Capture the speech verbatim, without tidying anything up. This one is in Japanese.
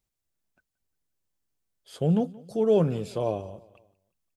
その頃にさ、